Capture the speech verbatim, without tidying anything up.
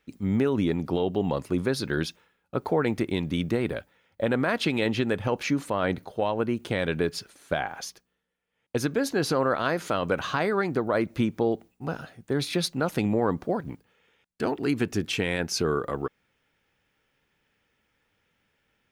million global monthly visitors, according to Indeed data, and a matching engine that helps you find quality candidates fast. As a business owner, I've found that hiring the right people, well, there's just nothing more important. Don't leave it to chance or a